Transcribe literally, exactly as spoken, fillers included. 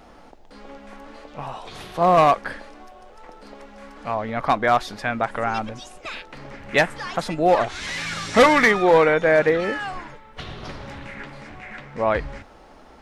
Oh, fuck. Oh, you know, I can't be asked to turn back around and... Yeah, have some water. Holy water, that is. Right.